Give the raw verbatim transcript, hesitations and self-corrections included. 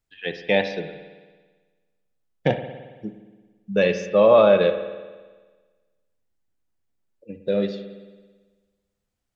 Você já esquece da história. Então, isso.